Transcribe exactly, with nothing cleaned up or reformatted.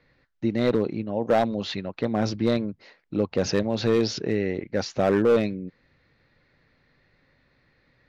dinero y no ahorramos, sino que más bien lo que hacemos es eh, gastarlo en,